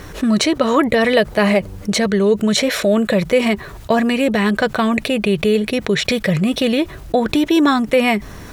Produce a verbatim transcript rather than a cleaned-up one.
मुझे बहुत डर लगता है जब लोग मुझे फ़ोन करते हैं और मेरे बैंक अकाउंट की डिटेल की पुष्टि करने के लिए ओ टी पी मांगते हैं।